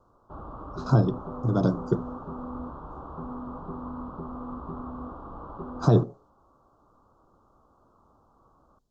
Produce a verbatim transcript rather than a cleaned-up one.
はい。茨城区。はい。